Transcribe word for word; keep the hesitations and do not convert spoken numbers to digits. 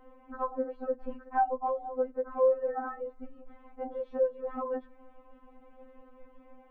Now first it takes alcohol to like the color of their eyes, see, and just shows you how much